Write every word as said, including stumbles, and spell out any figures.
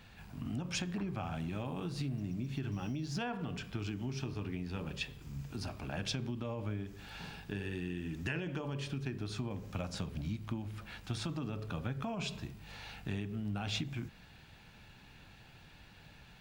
no, przegrywają z innymi firmami z zewnątrz, którzy muszą zorganizować zaplecze budowy, yy, delegować tutaj do Suwałk pracowników. To są dodatkowe koszty. Yy, nasi